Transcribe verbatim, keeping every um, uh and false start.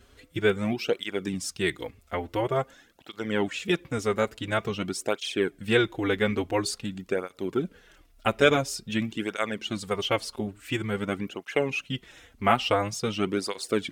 Ireneusza Iredyńskiego, autora, który miał świetne zadatki na to, żeby stać się wielką legendą polskiej literatury, a teraz dzięki wydanej przez warszawską firmę wydawniczą książki ma szansę, żeby zostać